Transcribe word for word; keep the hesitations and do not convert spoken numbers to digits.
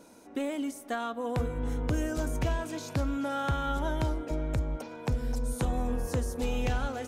Пели с тобой, было сказочно нам. Солнце смеялось